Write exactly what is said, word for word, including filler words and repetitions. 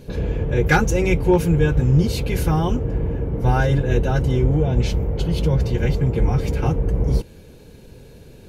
Äh, ganz enge Kurven werden nicht gefahren, weil äh, da die E U einen Strich durch die Rechnung gemacht hat. Ich